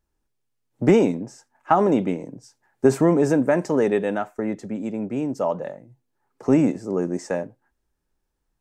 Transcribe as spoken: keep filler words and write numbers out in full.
Beans? How many beans? This room isn't ventilated enough for you to be eating beans all day. Please, Lily said.